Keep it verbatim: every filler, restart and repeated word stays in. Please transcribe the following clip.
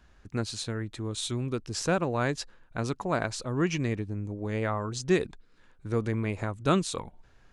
It's necessary to assume that the satellites as a class originated in the way ours did, though they may have done so.